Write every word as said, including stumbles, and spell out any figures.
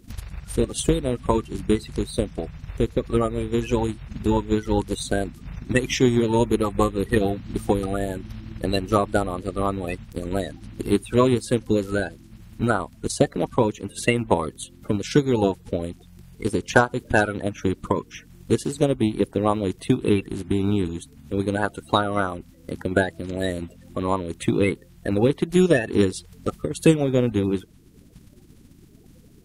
So the straight-line approach is basically simple. Pick up the runway visually, do a visual descent, make sure you're a little bit above the hill before you land, and then drop down onto the runway and land. It's really as simple as that. Now, the second approach into Saint Bart's from the Sugarloaf point is a traffic pattern entry approach. This is going to be if the runway two eight is being used, and we're going to have to fly around and come back and land on runway two eight. And the way to do that is, the first thing we're going to do is